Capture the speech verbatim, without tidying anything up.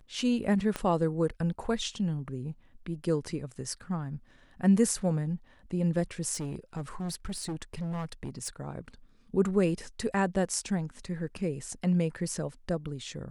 She and her father would unquestionably be guilty of this crime, and this woman, the inveteracy of whose pursuit cannot be described, would wait to add that strength to her case and make herself doubly sure.